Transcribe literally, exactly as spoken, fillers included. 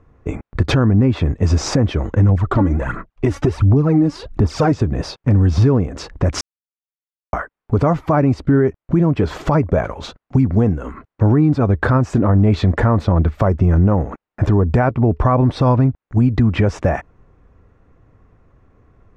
Determination is essential in overcoming them. It's this willingness, decisiveness, and resilience that sets us apart. With our fighting spirit, we don't just fight battles, we win them. Marines are the constant our nation counts on to fight the unknown, and through adaptable problem solving, we do just that.